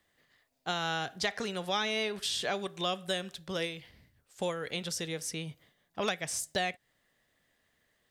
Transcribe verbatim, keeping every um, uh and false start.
Uh, Jacqueline Ovalle, which I would love them to play for Angel City F C. I would like a stack.